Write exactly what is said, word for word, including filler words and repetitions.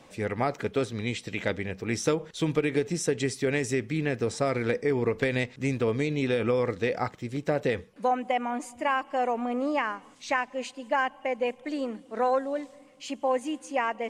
afirmat că toți miniștrii cabinetului său sunt pregătiți să gestioneze bine dosarele europene din domeniile lor de activitate. Vom demonstra că România și-a câștigat pe deplin rolul și poziția de